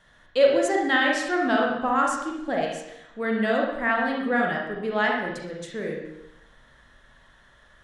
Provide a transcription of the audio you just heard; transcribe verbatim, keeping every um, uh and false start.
It was a nice, remote, bosky place where no prowling grown-up would be likely to intrude.